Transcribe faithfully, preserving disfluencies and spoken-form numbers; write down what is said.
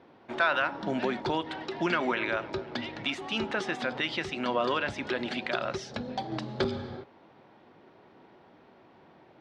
Un boicot, una huelga. Distintas estrategias innovadoras y planificadas.